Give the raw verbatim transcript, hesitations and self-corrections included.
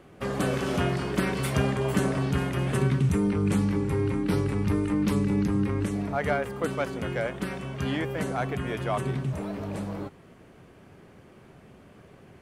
Hi guys, quick question, okay? Do you think I could be a jockey?